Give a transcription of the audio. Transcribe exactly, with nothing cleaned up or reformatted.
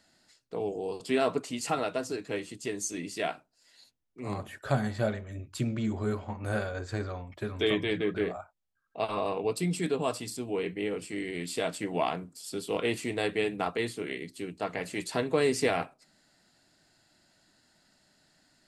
我虽然不提倡了，但是可以去见识一下。啊，嗯，去看一下里面金碧辉煌的这种这种装对对修，对对。对吧？呃，我进去的话，其实我也没有去下去玩，只是说，哎，去那边拿杯水，就大概去参观一下。